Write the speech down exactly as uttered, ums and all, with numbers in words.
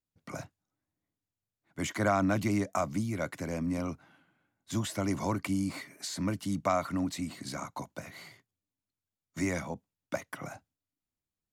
ple. Veškerá naděje a víra, které měl, zůstaly v horkých, smrtí páchnoucích zákopech. V jeho pekle.